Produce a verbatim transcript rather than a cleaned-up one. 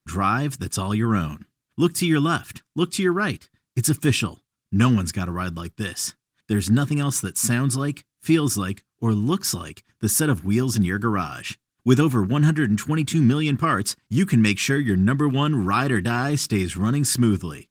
drive that's all your own. Look to your left. Look to your right. It's official. No one's got a ride like this. There's nothing else that sounds like, feels like, or looks like the set of wheels in your garage. With over one hundred twenty-two million parts, you can make sure your number one ride or die stays running smoothly.